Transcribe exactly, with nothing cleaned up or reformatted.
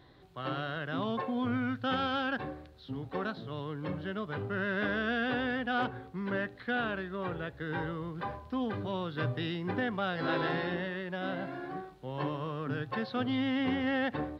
Para ocultar su corazón lleno de pena, me cargo la cruz, tu folletín de Magdalena, porque soñé